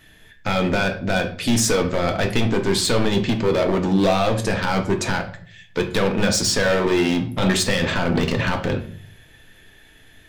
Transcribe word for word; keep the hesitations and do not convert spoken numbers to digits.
Um, that that piece of uh, I think that there's so many people that would love to have the tech, but don't necessarily understand how to make it happen.